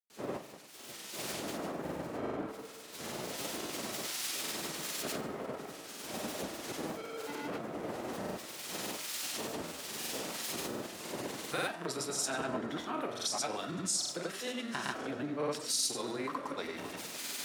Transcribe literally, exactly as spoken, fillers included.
That was the sound not of silence, but a thing happening both slowly and quickly.